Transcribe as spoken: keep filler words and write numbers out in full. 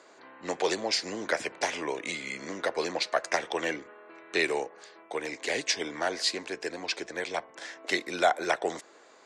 no podemos nunca aceptarlo y nunca podemos pactar con él, pero con el que ha hecho el mal siempre tenemos que tener la, que la, la confianza